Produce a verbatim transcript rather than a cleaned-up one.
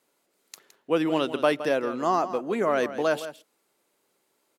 Whether you want to debate that or not, but we are a blessed